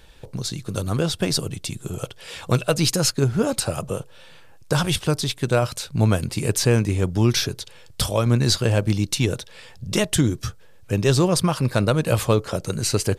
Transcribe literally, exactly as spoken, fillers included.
Musik. Und dann haben wir Space Oddity gehört. Und als ich das gehört habe, da habe ich plötzlich gedacht, Moment, die erzählen dir hier Bullshit. Träumen ist rehabilitiert. Der Typ, wenn der sowas machen kann, damit Erfolg hat, dann ist das der